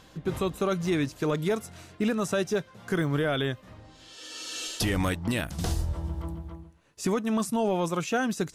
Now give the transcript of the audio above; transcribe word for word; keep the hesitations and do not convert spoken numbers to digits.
пятьсот сорок девять килогерц или на сайте Крым Реалии. Тема дня. Сегодня мы снова возвращаемся к